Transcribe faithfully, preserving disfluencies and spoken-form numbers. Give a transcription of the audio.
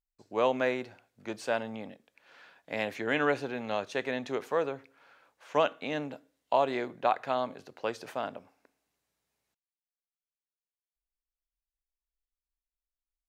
well-made, good-sounding unit. And if you're interested in uh, checking into it further, front end audio dot com is the place to find them.